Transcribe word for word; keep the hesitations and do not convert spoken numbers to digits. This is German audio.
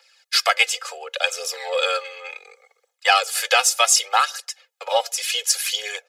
Spaghetti-Code. Also so, ähm, ja, also für das, was sie macht, verbraucht sie viel zu viel